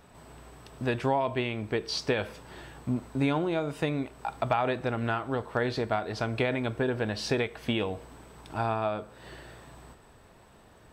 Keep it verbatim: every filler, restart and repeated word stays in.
the draw being a bit stiff. The only other thing about it that I'm not real crazy about is I'm getting a bit of an acidic feel. Uh,